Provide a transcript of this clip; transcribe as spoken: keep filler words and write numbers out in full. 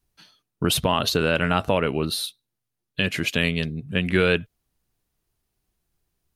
response to that. And I thought it was interesting and, and good.